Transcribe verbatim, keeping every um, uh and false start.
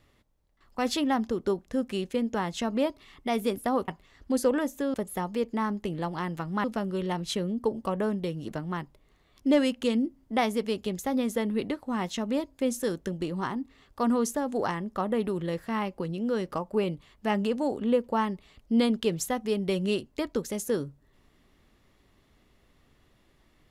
Quá trình làm thủ tục, thư ký phiên tòa cho biết đại diện xã hội một số luật sư Phật giáo Việt Nam tỉnh Long An vắng mặt và người làm chứng cũng có đơn đề nghị vắng mặt. Nêu ý kiến, đại diện Viện Kiểm sát Nhân dân huyện Đức Hòa cho biết phiên xử từng bị hoãn, còn hồ sơ vụ án có đầy đủ lời khai của những người có quyền và nghĩa vụ liên quan nên kiểm sát viên đề nghị tiếp tục xét xử.